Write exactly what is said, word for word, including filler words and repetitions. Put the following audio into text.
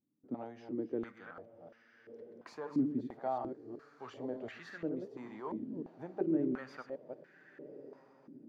κατανοήσουμε καλύτερα. Ξέρουμε φυσικά πως η συμμετοχή σε ένα μυστήριο δεν περνάει μέσα